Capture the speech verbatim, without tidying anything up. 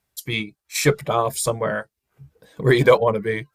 be shipped off somewhere where you don't want to be.